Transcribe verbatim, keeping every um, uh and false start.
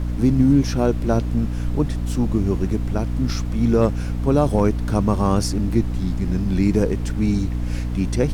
Vinylschallplatten und zugehörige Plattenspieler, Polaroid-Kameras im gediegenen Lederetui. Die Technik